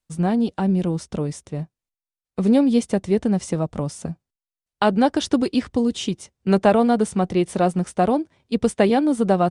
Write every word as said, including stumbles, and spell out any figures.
знаний о мироустройстве. В нем есть ответы на все вопросы. Однако, чтобы их получить, на Таро надо смотреть с разных сторон и постоянно задаваться